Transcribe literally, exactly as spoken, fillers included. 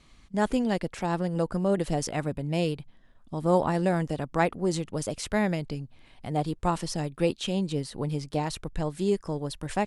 Nothing like a traveling locomotive has ever been made, although I learned that a bright wizard was experimenting and that he prophesied great changes when his gas-propelled vehicle was perfected.